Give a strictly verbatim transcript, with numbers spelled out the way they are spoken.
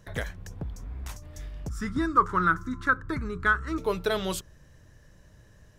Siguiendo con la ficha técnica, encontramos